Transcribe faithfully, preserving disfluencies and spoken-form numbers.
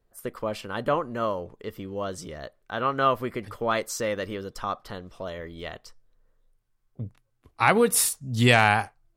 That's the question. I don't know if he was yet. I don't know if we could quite say that he was a top ten player yet. I would, yeah.